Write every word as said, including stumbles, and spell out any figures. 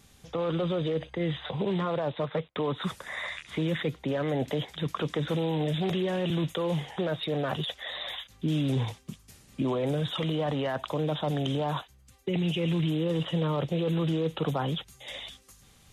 Todos los oyentes, un abrazo afectuoso. Sí, efectivamente, yo creo que es un, es un día de luto nacional y, y bueno, es solidaridad con la familia de Miguel Uribe, del senador Miguel Uribe Turbay.